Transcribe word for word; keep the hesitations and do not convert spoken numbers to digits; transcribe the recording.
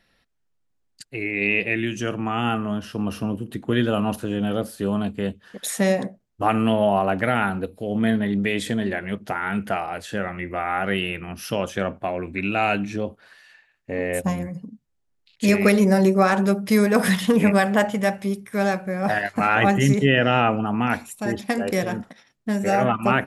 e Elio Germano, insomma, sono tutti quelli della nostra generazione che Sì, vanno alla grande, come nel- invece negli anni Ottanta c'erano i vari, non so, c'era Paolo Villaggio, ehm, sì. Io c'è- quelli non li guardo più, li ho li ho eh, guardati da piccola, però eh, ma ai tempi oggi era una sta macchina, a ai tempi era tempi era una esatto.